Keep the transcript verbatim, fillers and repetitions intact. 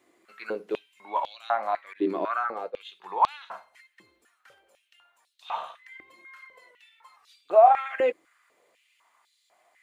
Mungkin untuk dua orang atau lima orang atau sepuluh orang. Gak ada